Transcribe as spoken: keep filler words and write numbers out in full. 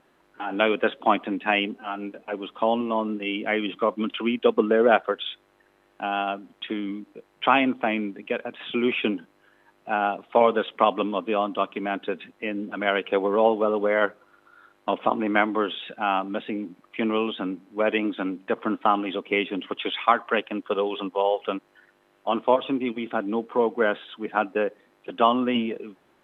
uh, now at this point in time, and I was calling on the Irish government to redouble their efforts uh, to try and find, get a solution uh, for this problem of the undocumented in America. We're all well aware of family members uh, missing funerals and weddings and different families' occasions, which is heartbreaking for those involved. And unfortunately, we've had no progress. We've had the, the Donnelly